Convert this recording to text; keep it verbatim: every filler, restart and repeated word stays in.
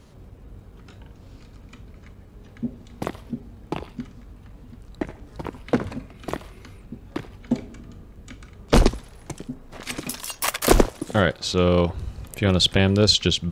Alright, so if you want to spam this, just